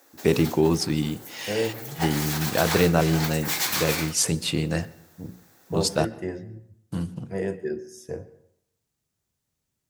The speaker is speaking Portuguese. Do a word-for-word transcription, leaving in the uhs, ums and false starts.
perigoso e, É, e adrenalina deve sentir, né? com Nos dá. certeza. Meu Deus do céu.